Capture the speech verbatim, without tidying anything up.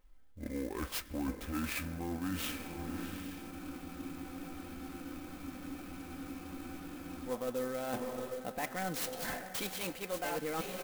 More exploitation movies? Or other uh, uh, backgrounds? Teaching people about with your own...